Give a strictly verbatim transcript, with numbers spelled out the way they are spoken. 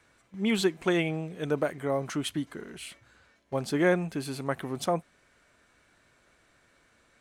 music playing in the background through speakers. Once again, this is a microphone sound